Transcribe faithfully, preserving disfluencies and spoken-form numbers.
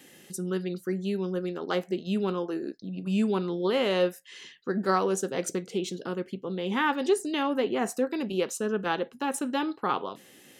and living for you and living the life that you want to lose, you want to live, regardless of expectations other people may have. And just know that, yes, they're going to be upset about it, but that's a them problem.